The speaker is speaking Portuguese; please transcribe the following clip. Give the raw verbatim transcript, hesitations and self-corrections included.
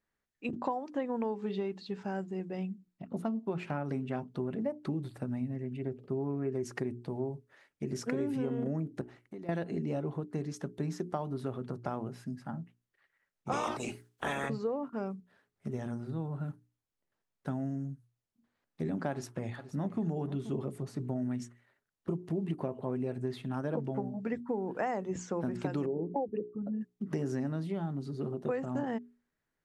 Encontrem um novo jeito de fazer bem. É, o Fábio Porchat, além de ator, ele é tudo também, né? Ele é diretor, ele é escritor, ele escrevia Uhum. muita. Ele era, ele era o roteirista principal do Zorra Total, assim, sabe? Ele, é, Zorra? ele era Zorra. Então, ele é um cara esperto. Não que o humor do Zorra fosse bom, mas pro público ao qual ele era destinado era O bom. público, é, ele soube Tanto que fazer durou o público, né? dezenas de anos o Zorra Pois Total. é.